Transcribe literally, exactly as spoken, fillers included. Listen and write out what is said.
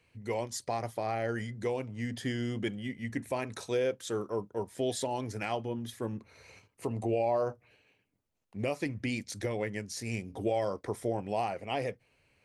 go on Spotify or you go on YouTube and you, you could find clips or, or, or full songs and albums from from Gwar. Nothing beats going and seeing Gwar perform live. And I had